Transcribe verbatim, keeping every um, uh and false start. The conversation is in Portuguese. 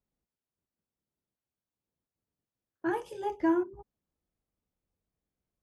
Ai, que legal.